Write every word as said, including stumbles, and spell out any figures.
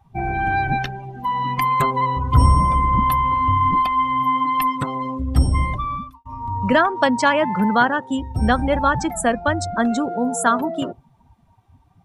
ग्राम पंचायत घुनवारा की नवनिर्वाचित सरपंच अंजू ओम साहू की